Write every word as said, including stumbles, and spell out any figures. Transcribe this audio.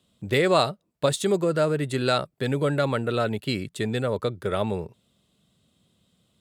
దేవ పశ్చిమ గోదావరి జిల్లా పెనుగొండ మండలానికి చెందిన ఒక గ్రామము.